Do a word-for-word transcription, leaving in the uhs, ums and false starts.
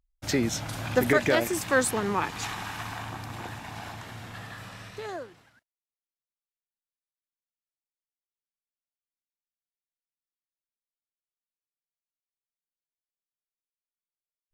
Tease. The, the good guy. That's his first one. Watch.